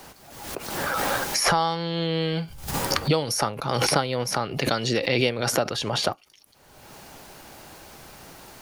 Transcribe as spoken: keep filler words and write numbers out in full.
さんよんさんかな、さんよんさんって感じでゲームがスタートしました。